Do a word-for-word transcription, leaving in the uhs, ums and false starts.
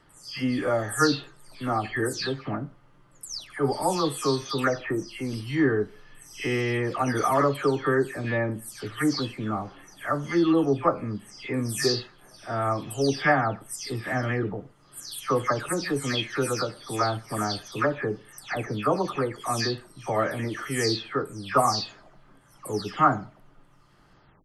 the uh, Hertz knob here, this one. It will also select it in here uh, under auto filter and then the frequency knob. Every little button in this uh, whole tab is animatable. So if I click this and make sure that that's the last one I've selected, I can double click on this bar and it creates certain dots over time.